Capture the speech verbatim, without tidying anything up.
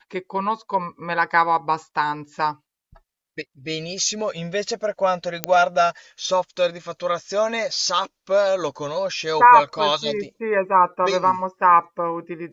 che conosco me la cavo abbastanza. Be- Benissimo, invece per quanto riguarda software di fatturazione, SAP lo conosce o SAP, qualcosa sì, di... sì, esatto, Beni- avevamo SAP,